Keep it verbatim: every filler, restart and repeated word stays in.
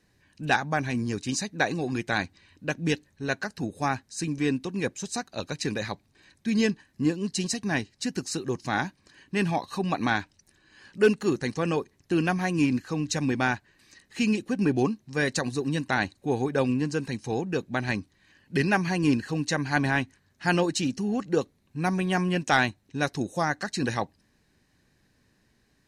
đã ban hành nhiều chính sách đãi ngộ người tài, đặc biệt là các thủ khoa, sinh viên tốt nghiệp xuất sắc ở các trường đại học. Tuy nhiên, những chính sách này chưa thực sự đột phá, nên họ không mặn mà. Đơn cử thành phố Hà Nội từ năm hai nghìn không trăm mười ba, khi nghị quyết mười bốn về trọng dụng nhân tài của Hội đồng Nhân dân thành phố được ban hành, đến năm hai nghìn không trăm hai mươi hai, Hà Nội chỉ thu hút được năm mươi lăm nhân tài là thủ khoa các trường đại học.